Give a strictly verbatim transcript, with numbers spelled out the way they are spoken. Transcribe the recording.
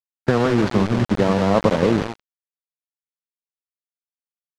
Ese tema de ilusión significaba nada para ella.